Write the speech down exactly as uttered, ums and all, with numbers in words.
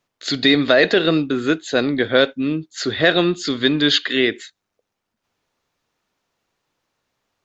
Zu dem weiteren Besitzern gehörten "Zu Herren zu Windisch-Graetz".